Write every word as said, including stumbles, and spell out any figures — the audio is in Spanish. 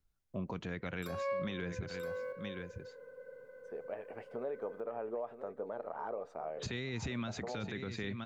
Un coche de carreras, mil veces, mil veces. Sí, pues es que un helicóptero es algo bastante más raro, ¿sabes? Sí, sí, más exótico, sí.